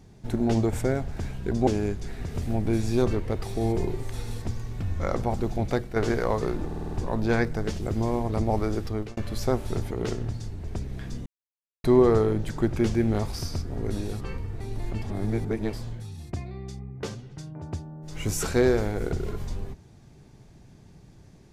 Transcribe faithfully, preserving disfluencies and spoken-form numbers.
Tout le monde le fait. Et bon, et mon désir de ne pas trop avoir de contact avec, en direct avec la mort, la mort des êtres humains, tout ça, euh, plutôt euh, du côté des mœurs, on va dire, entre un mec baguette. Je serais euh,